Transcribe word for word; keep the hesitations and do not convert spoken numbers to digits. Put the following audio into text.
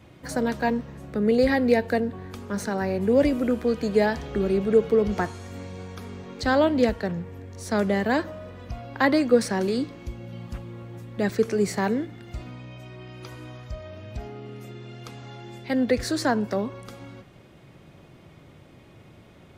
Laksanakan pemilihan diaken masa layan dua ribu dua puluh tiga sampai dua ribu dua puluh empat. Calon diaken: Saudara Ade Gosali, David Lisan, Hendrik Susanto,